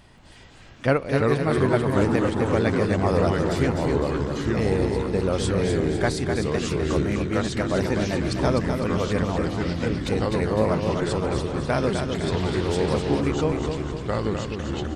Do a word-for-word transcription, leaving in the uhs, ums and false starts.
Claro, claro, es más bien la conferencia episcopal la que ha llamado la atención eh, de los eh, casi treinta y cinco mil millones que aparecen en el listado que fue el gobierno el que entregó al Congreso de los Diputados, al Consejo Público.